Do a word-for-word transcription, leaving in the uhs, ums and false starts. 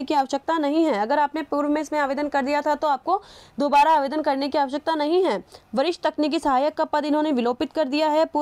की आवश्यकता नहीं है। अगर आपने पूर्व में इसमें आवेदन कर दिया था तो आपको दोबारा आवेदन करने की आवश्यकता नहीं है। वरिष्ठ तकनीकी सहायक का पद इन्होंने विलोपित कर दिया है।